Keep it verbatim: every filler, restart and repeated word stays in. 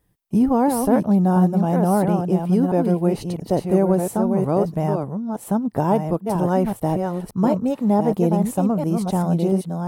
You are well, certainly not in the minority if you've ever wished that there was some roadmap, some guidebook to life that might make navigating some of these challenges